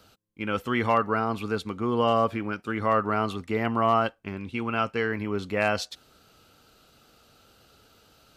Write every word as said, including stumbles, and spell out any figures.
you know, three hard rounds with Ismagulov. He went three hard rounds with Gamrot, and he went out there and he was gassed.